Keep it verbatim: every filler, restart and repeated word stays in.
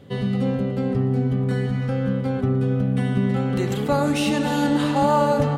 Devotion and heart.